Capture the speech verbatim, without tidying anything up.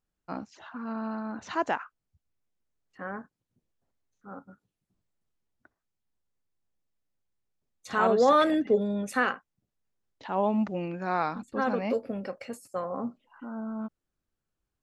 아, 사, 사자. 자, 사. 자원봉사. 자원봉사. 사로 또 공격했어. 사...